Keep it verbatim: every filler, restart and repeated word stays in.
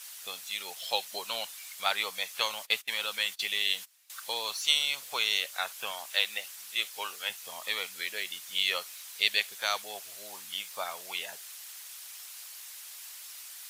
don jiro hogbo no mario metono etimelo menjele o sin hwe aton ene di polo meton ebe do editi yo ebe kaka bo hu liva we